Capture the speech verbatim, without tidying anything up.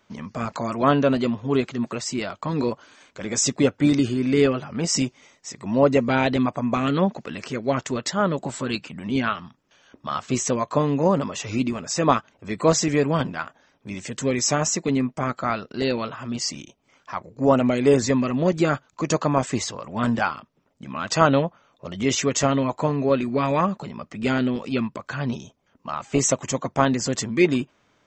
kwenye mpaka wa Rwanda na Jamhuri ya Kidemokrasia ya Kongo katika siku ya pili hii leo Alhamisi, siku moja baada ya mapambano kupelekea watu watano kufariki dunia. Maafisa wa Kongo na mashahidi wanasema vikosi vya Rwanda vilifyatua risasi kwenye mpaka leo Alhamisi. Hakukuwa na maelezo ya mara moja kutoka maafisa wa Rwanda. Jumatano, wanajeshi watano wa Kongo waliuawa kwenye mapigano ya mpakani. Maafisa kutoka pande zote mbili